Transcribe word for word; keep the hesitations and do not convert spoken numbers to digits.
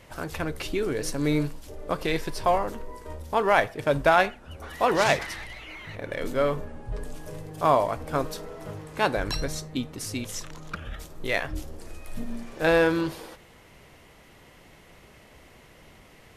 I'm kind of curious. I mean, okay, if it's hard, alright. If I die, alright. And there we go. Oh, I can't. Goddamn, let's eat the seeds. Yeah. Um.